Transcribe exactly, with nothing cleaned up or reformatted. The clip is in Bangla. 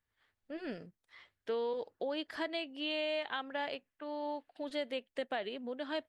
হুম। তো ওইখানে গিয়ে আমরা একটু খুঁজে দেখতে পারি, মনে হয়